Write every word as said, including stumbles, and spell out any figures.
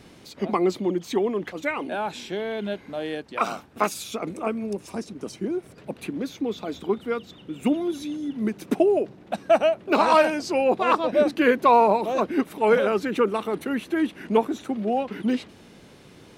Mangels Munition und Kasernen. Ja, schönes neues Jahr. Ach, was, ähm, falls ihm das hilft? Optimismus heißt rückwärts Sumsi mit Po. Na also, es geht doch. Freue er sich und lache tüchtig. Noch ist Humor nicht